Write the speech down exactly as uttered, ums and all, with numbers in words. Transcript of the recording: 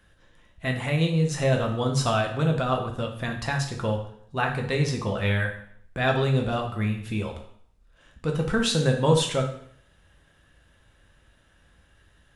and hanging his head on one side, went about with a fantastical, lackadaisical air, babbling about green field. But the person that most struck